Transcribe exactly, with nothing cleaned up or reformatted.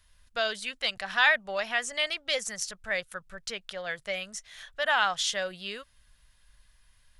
Suppose you think a hired boy hasn't any business to pray for particular things, but I'll show you.